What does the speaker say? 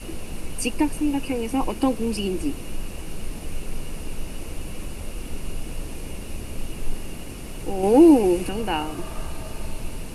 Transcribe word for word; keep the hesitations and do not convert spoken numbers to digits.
직각삼각형에서 어떤 공식인지. 오, 정답.